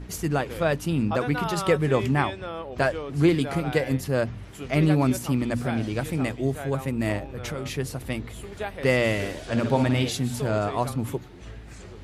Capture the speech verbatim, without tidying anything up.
listed like thirteen that we could just get rid of now, that really couldn't get into anyone's team in the Premier League. I think they're awful. I think they're atrocious. I think they're an abomination to Arsenal football.